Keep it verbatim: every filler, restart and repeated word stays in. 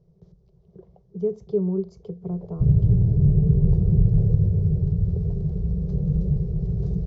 детские мультики про танки